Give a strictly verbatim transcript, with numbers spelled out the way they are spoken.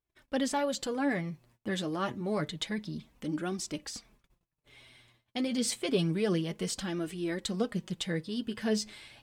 But as I was to learn, there's a lot more to turkey than drumsticks. And it is fitting, really, at this time of year to look at the turkey because